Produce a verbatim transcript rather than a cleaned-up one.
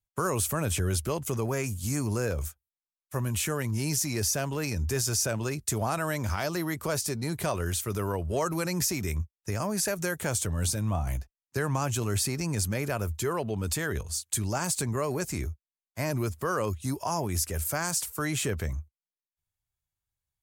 Burrow's furniture is built for the way you live. From ensuring easy assembly and disassembly to honoring highly requested new colors for their award-winning seating, they always have their customers in mind. Their modular seating is made out of durable materials to last and grow with you. And with Burrow, you always get fast, free shipping.